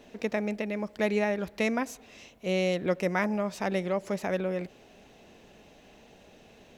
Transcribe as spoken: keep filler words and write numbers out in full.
porque también tenemos claridad de los temas. Eh, lo que más nos alegró fue saber lo del